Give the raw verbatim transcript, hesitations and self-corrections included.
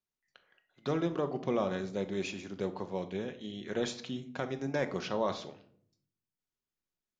W dolnym rogu polany znajduje się źródełko wody i resztki kamiennego szałasu.